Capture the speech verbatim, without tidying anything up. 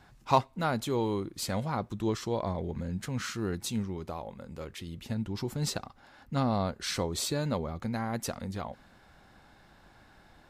好，那就闲话不多说啊，我们正式进入到我们的这一篇读书分享。那首先呢，我要跟大家讲一讲